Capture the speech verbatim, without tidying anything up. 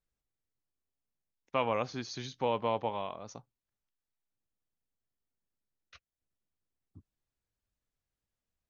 Enfin voilà, c'est c'est juste par, par rapport à, à ça.